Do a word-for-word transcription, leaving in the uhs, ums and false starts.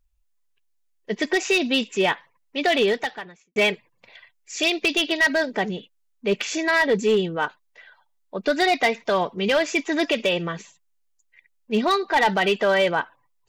美しいビーチや緑豊かな自然、神秘的な文化に歴史のある寺院は、訪れた人を魅了し続けています。日本からバリ島へは